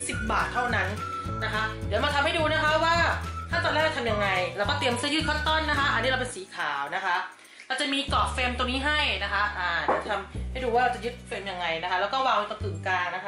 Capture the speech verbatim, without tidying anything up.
สิบบาทเท่านั้นนะคะเดี๋ยวมาทำให้ดูนะคะว่าขั้นตอนแรกทำยังไงเราก็เตรียมเสื้อยืดคอตตอนนะคะอันนี้เราเป็นสีขาวนะคะเราจะมีกรอบเฟรมตัวนี้ให้นะคะอ่าเดี๋ยวทำให้ดูว่าเราจะยึดเฟรมยังไงนะคะแล้วก็วางไว้ตรงกึ่งกลางนะคะ